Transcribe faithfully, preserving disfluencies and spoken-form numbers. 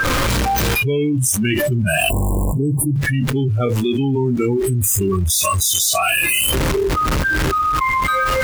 Clothes make the man. Local people have little or no influence on society.